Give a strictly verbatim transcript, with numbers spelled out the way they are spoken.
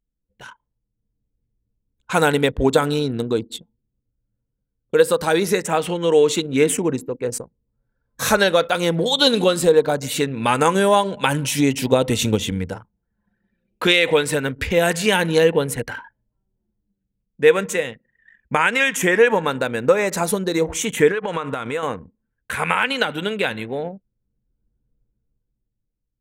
하나님의 보장이 있는 거 있죠. 그래서 다윗의 자손으로 오신 예수 그리스도께서 하늘과 땅의 모든 권세를 가지신 만왕의 왕 만주의 주가 되신 것입니다. 그의 권세는 패하지 아니할 권세다. 네 번째, 만일 죄를 범한다면, 너의 자손들이 혹시 죄를 범한다면 가만히 놔두는 게 아니고